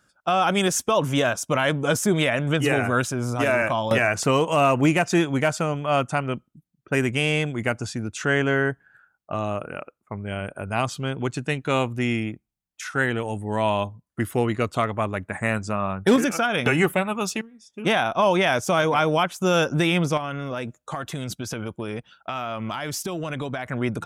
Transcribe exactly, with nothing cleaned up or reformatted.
Uh, I mean, it's spelled V S, but I assume, yeah, Invincible yeah. Versus is how yeah, you call it. Yeah, so uh, we got to we got some uh, time to play the game. We got to see the trailer uh, from the announcement. What you think of the trailer overall before we go talk about like the hands-on? It was exciting. Are you a fan of the series too? Yeah. Oh, yeah. So I, I watched the, the Amazon like cartoon specifically. Um, I still want to go back and read the